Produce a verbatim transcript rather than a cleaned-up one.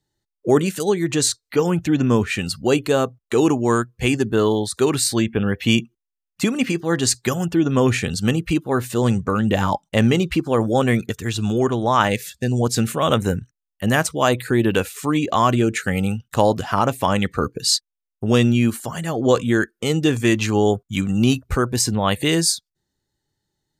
Or do you feel you're just going through the motions? Wake up, go to work, pay the bills, go to sleep, and repeat. Too many people are just going through the motions. Many people are feeling burned out, and many people are wondering if there's more to life than what's in front of them. And that's why I created a free audio training called How to Find Your Purpose. When you find out what your individual, unique purpose in life is,